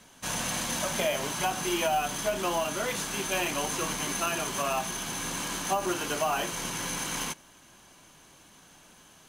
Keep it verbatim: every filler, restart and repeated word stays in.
Okay, we've got the uh, treadmill on a very steep angle so we can kind of uh, hover the device.